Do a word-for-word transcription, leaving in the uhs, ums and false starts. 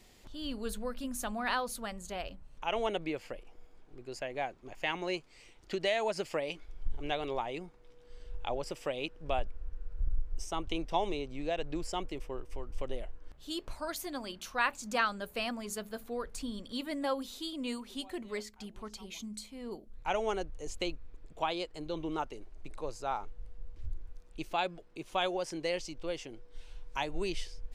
He was working somewhere else Wednesday. I don't want to be afraid because I got my family. Today I was afraid. I'm not going to lie to you. I was afraid, but something told me you got to do something for, for, for there. He personally tracked down the families of the fourteen, even though he knew he could risk deportation too. I don't want to stay quiet and don't do nothing because uh, if I if I was in their situation, I wish